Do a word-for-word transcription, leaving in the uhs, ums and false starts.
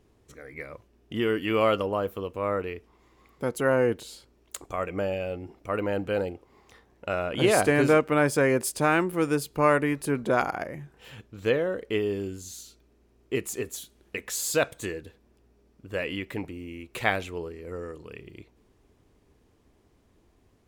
it's gonna go. You you are the life of the party. That's right. Party man, party man Benning. Uh, yeah, I stand up and I say, it's time for this party to die. There is, it's it's accepted that you can be casually early.